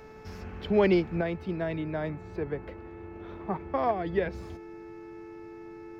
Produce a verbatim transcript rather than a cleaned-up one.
twenty nineteen ninety-nine Civic. Haha, yes.